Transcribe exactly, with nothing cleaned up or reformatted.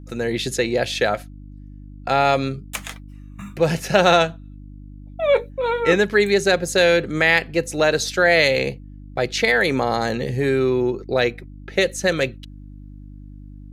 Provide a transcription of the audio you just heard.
in there. You should say yes, chef. Um, but uh, in the previous episode, Matt gets led astray by Cherrymon, who like pits him against